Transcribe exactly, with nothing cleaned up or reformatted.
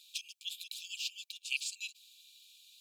জন্য প্রস্তুত হওয়ার সময় তো জ্যাকসনের